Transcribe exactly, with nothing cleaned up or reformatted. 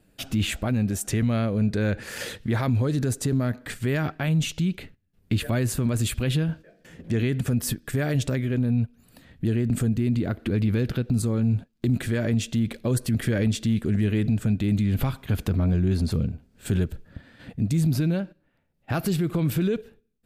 Richtig spannendes Thema und äh, wir haben heute das Thema Quereinstieg. Ich ja. weiß, von was ich spreche. Wir reden von Quereinsteigerinnen, wir reden von denen, die aktuell die Welt retten sollen, im Quereinstieg, aus dem Quereinstieg und wir reden von denen, die den Fachkräftemangel lösen sollen. Philipp. In diesem Sinne, herzlich willkommen Philipp.